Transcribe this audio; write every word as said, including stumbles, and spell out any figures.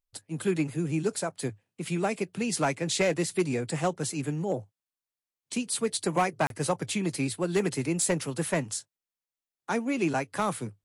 including who he looks up to. If you like it, please like and share this video to help us even more. Teat switched to right back as opportunities were limited in central defense. I really like Cafu.